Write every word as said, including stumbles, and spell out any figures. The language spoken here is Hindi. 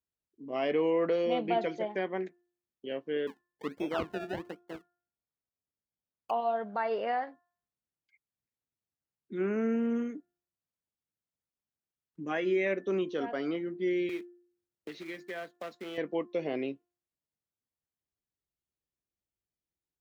बाय रोड नहीं भी बस चल से। सकते हैं अपन, या फिर खुद की कार से भी चल सकते हैं। और by air? Hmm by air तो नहीं चल क्या? पाएंगे, क्योंकि ऋषिकेश के आसपास कहीं एयरपोर्ट तो है नहीं।